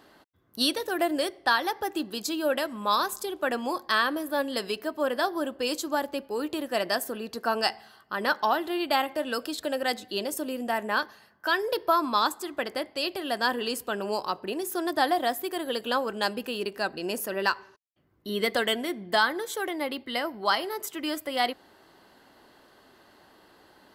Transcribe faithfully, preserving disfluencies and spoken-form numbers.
இதை தொடர்ந்து தளபதி விஜயோட மாஸ்டர் படமும் அமேசான்ல விற்க போறதா ஒரு பேச்சுவார்த்தை போயிட்டு இருக்கிறதா சொல்லிட்டு இருக்காங்க. ஆனா ஆல்ரெடி டைரக்டர் லோகேஷ் கனகராஜ் என்ன சொல்லியிருந்தாருன்னா, கண்டிப்பா மாஸ்டர் படத்தை தியேட்டர்ல தான் ரிலீஸ் பண்ணுவோம் அப்படின்னு சொன்னதால ரசிகர்களுக்கெல்லாம் ஒரு நம்பிக்கை இருக்கு அப்படின்னே சொல்லலாம். இதை தொடர்ந்து தனுஷோட நடிப்புல ஒய் நாட் ஸ்டுடியோஸ் தயாரி